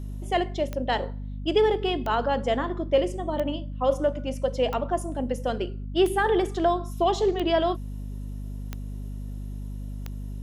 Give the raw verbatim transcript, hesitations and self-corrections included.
Select చేస్తుంటారు. ఇదివరకే బాగా జనాలకు తెలిసిన వారిని హౌస్ లోకి తీసుకొచ్చే అవకాశం కనిపిస్తోంది. ఈసారి లిస్టులో సోషల్ మీడియాలో